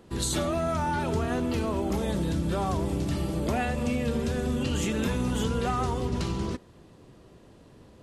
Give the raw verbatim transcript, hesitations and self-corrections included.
So right when you're winning down, when you lose, you lose alone.